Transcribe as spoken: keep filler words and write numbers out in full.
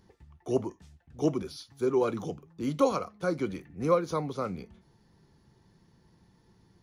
五分。五分です。ゼロ割五分。で、糸原、大巨人、に割さんぶさん厘。